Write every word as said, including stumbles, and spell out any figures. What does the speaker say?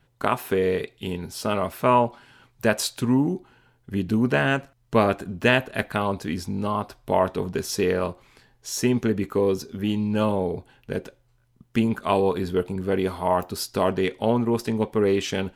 cafe in San Rafael. That's true, we do that, but that account is not part of the sale simply because we know that Pink Owl is working very hard to start their own roasting operation.